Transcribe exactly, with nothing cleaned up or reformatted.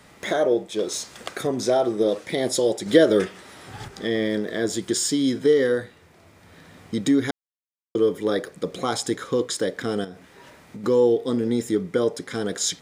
paddle just comes out of the pants altogether. And as you can see there, you do have sort of like the plastic hooks that kind of go underneath your belt to kind of secure